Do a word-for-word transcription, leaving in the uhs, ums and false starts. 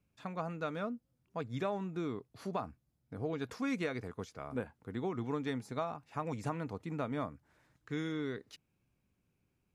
참가한다면 이 라운드 후반 네, 혹은 이제 투웨이 계약이 될 것이다. 네. 그리고 르브론 제임스가 향후 이, 삼 년 더 뛴다면 그